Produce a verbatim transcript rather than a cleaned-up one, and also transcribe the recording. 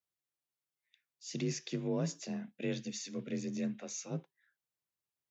Сирийские власти, прежде всего президент Асад,